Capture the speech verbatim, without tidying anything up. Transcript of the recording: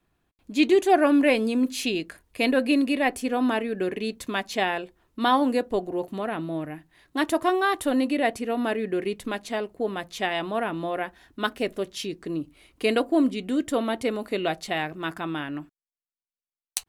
Ji duto romre e nyim chik kendo gin gi ratiro mar yudo rit machal maonge pogruok moro amora. Ng'ato ka ng'ato nigi ratiro mar yudo rit machal kuom achaya moro amora maketho chikni, kendo kuom ji duto matemo kelo achaya ma kamano.